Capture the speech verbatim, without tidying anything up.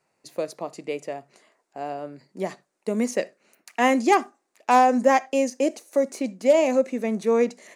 first-party data. Um, yeah, don't miss it. And yeah, um, that is it for today. I hope you've enjoyed